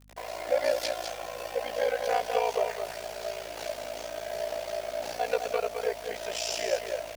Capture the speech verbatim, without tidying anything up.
Maybe it's maybe better time's over. I'm nothing but a big piece of shit.